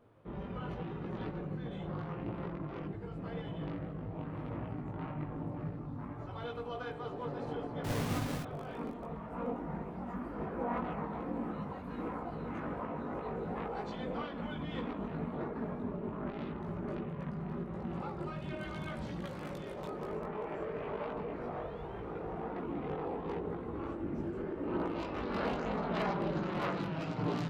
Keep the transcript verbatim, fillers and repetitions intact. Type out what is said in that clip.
Самолет обладает возможностью очередной кульмин. Аплодируем летчику.